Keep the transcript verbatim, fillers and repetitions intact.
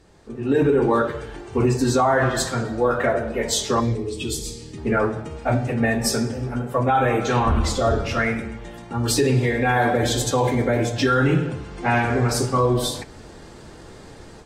He did a little bit of work, but his desire to just kind of work out and get stronger was just, you know, immense. And, and from that age on, he started training. And we're sitting here now, about just talking about his journey, um, and I suppose